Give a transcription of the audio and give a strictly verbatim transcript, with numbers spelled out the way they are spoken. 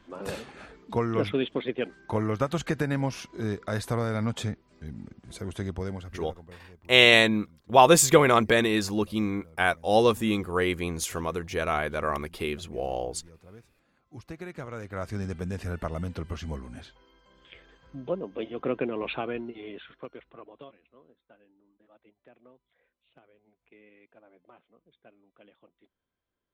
Vale. Con los, a su disposición. Con los datos que tenemos eh, a esta hora de la noche, eh, sabe usted que podemos hacer una comparación. And while this is going on, Ben is looking at all of the engravings from other Jedi that are on the cave's walls. ¿Usted cree que habrá declaración de independencia en el Parlamento el próximo lunes? Bueno, pues yo creo que no lo saben ni sus propios promotores, ¿no? Están en un debate interno, saben que cada vez más, ¿no? Están en un callejón.